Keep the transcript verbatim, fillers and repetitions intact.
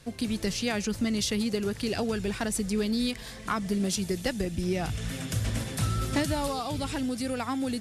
عوقب تشييع جثمان الشهيد الوكيل الأول بالحرس الديواني عبد المجيد الدبابي. هذا وأوضح المدير العام